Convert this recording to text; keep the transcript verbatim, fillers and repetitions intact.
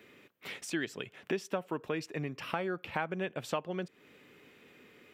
Seriously, this stuff replaced an entire cabinet of supplements.